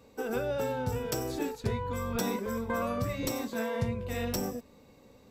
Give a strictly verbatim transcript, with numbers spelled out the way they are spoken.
to take away the worries and get